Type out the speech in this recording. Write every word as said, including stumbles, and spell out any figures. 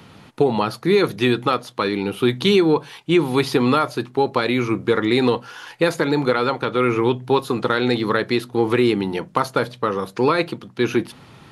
по Москве, в девятнадцать по Вильнюсу и Киеву и в восемнадцать по Парижу, Берлину и остальным городам, которые живут по центральноевропейскому времени. Поставьте, пожалуйста, лайки, подпишитесь